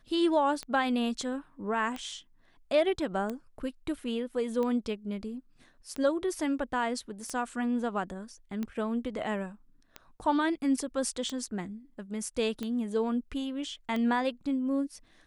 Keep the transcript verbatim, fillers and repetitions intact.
He was by nature rash, irritable, quick to feel for his own dignity, slow to sympathize with the sufferings of others, and prone to the error, common in superstitious men, of mistaking his own peevish and malignant moods